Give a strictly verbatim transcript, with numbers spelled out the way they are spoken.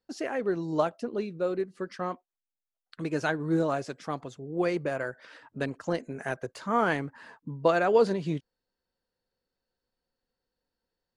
say I reluctantly voted for Trump because I realized that Trump was way better than Clinton at the time, but I wasn't a huge